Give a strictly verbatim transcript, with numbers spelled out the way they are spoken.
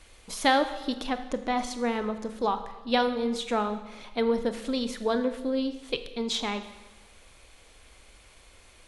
So he kept the best ram of the flock, young and strong, and with a fleece wonderfully thick and shaggy.